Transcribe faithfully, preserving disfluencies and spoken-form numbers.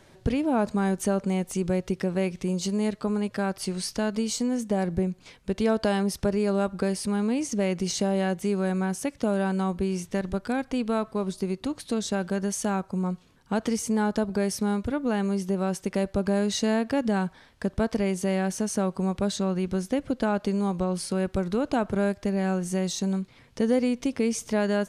Privātmāju celtniecībai tika veikti inženierkomunikāciju uzstādīšanas darbi, bet jautājums par ielu apgaismojuma izveidi šajā dzīvojamā sektorā nav bijis darba kārtībā kopš divtūkstošā gada sākuma. Atrisināt apgaismojuma problēmu izdevās tikai pagājušajā gadā, kad patreizējā sasaukuma pašvaldības deputāti nobalsoja par dotā projekta realizēšanu. Tad arī tika izstrādāts